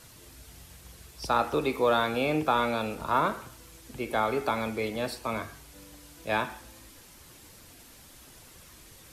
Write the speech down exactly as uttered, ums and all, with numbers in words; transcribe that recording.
satu dikurangin tangan A dikali tangan B nya setengah ya.